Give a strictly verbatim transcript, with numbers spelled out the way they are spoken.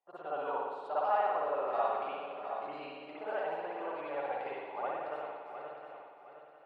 సహాయపడగలరు కాబట్టి ఇది ఇతర ఎంతైనా కంటే మరింత